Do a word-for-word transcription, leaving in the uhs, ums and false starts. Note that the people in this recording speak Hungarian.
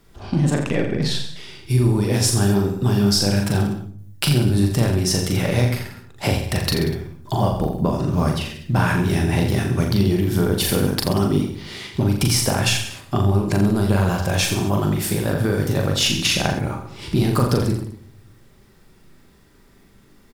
Ez a kérdés. Jó, ezt nagyon, nagyon szeretem. Különböző természeti helyek, hegytető, Alpokban, vagy bármilyen hegyen, vagy gyönyörű völgy fölött valami, valami tisztás, ahol utána nagy rálátás van valamiféle völgyre, vagy síkságra. Milyen katartikus